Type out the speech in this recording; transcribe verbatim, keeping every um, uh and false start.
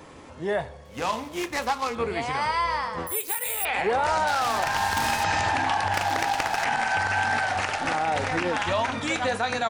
예. 연기 대상을 노리고 계시는 이찬희! 야! 아, 되게 연기 대상이라고